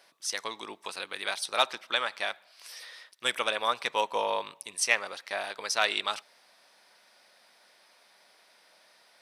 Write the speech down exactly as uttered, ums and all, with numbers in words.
sia col gruppo sarebbe diverso. Tra l'altro il problema è che noi proveremo anche poco insieme, perché come sai Marco